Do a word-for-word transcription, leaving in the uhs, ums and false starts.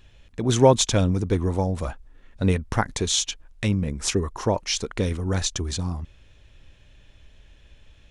It was Rod's turn with a big revolver, and he had practiced aiming through a crotch that gave a rest to his arm.